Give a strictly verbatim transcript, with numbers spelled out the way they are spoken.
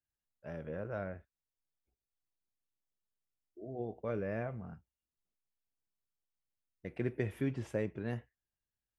É verdade. Pô, qual é, mano? É aquele perfil de sempre, né?